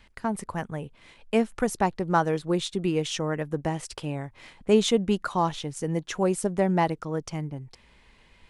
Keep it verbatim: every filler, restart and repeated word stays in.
Consequently, if prospective mothers wish to be assured of the best care, they should be cautious in the choice of their medical attendant.